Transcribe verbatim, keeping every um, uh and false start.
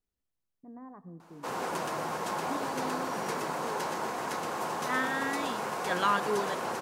มันน่ารักจริงได้ เดี๋ยวรอดูเลย